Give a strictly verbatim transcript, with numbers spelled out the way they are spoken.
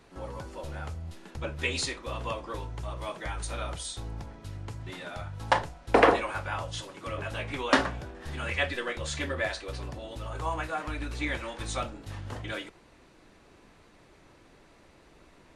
more of a phone app. But basic above ground, above ground setups, the uh, they don't have valves. So when you go to like people like you know they empty the regular skimmer basket what's on the hole and they're like, oh my god, what do I do this here? And then all of a sudden, you know you.